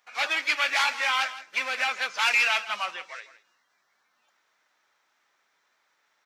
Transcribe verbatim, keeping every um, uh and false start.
कद्र की वजह से की वजह से सारी रात नमाजें पढ़ी।